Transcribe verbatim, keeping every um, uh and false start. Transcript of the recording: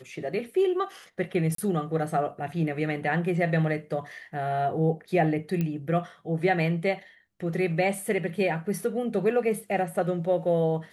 uscita del film, perché nessuno ancora sa la fine, ovviamente, anche se abbiamo letto, eh, o chi ha letto il libro, ovviamente potrebbe essere, perché a questo punto quello che era stato un poco